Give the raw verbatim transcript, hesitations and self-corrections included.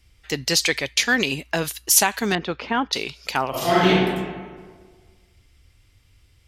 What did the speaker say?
The District Attorney of Sacramento County, California.